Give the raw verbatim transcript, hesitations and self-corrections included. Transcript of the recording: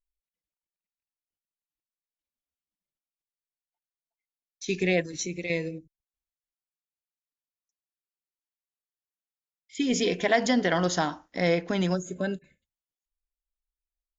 Ci credo, ci credo. Sì, sì, è che la gente non lo sa, e quindi questi- quan-